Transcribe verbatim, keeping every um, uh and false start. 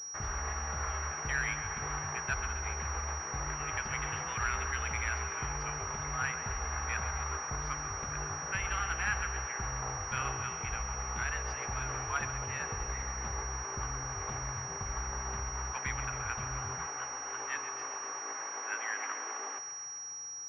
Theory, indefinitely. Because we can just float around up here like a gas balloon, so I, yeah, something like that. But you don't have a bathroom in here. So, well, you know, I didn't say what his wife and kid. Hope you went to the bathroom. I didn't. Then you're in trouble.